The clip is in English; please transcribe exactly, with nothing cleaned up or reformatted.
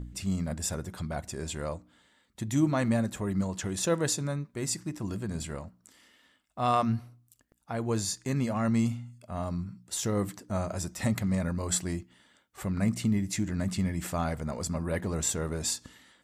eighteen, I decided to come back to Israel to do my mandatory military service and then basically to live in Israel. Um, I was in the Army, um, served uh, as a tank commander mostly from nineteen eighty-two to nineteen eighty-five, and that was my regular service.